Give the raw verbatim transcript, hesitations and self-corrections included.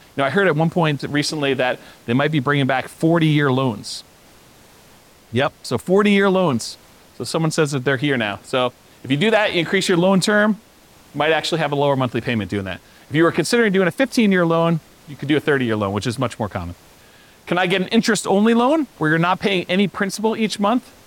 You know, I heard at one point recently that they might be bringing back forty-year loans. Yep, so forty-year loans. So someone says that they're here now. So if you do that, you increase your loan term, you might actually have a lower monthly payment doing that. If you were considering doing a fifteen-year loan, you could do a thirty-year loan, which is much more common. Can I get an interest-only loan where you're not paying any principal each month?